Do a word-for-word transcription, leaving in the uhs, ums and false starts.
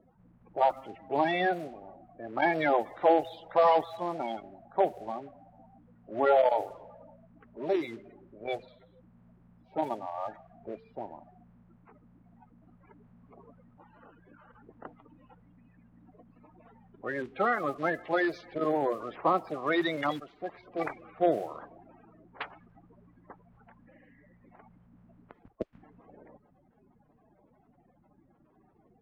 Doctors Bland, Emmanuel Carlson, and Copeland will lead this seminar this summer. Will you turn with me, please, to responsive reading number sixty-four.